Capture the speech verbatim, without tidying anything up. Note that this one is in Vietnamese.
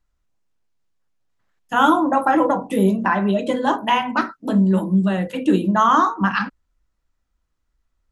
Không, đâu phải Hữu đọc truyện, tại vì ở trên lớp đang bắt bình luận về cái chuyện đó mà ảnh